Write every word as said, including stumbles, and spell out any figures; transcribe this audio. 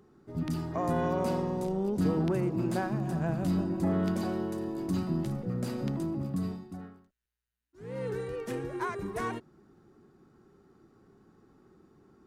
all the way now.